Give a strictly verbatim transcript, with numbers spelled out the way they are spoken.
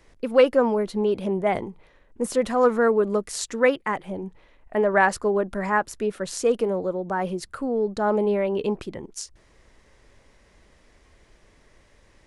If Wakem were to meet him then, Mister Tulliver would look straight at him, and the rascal would perhaps be forsaken a little by his cool, domineering impudence.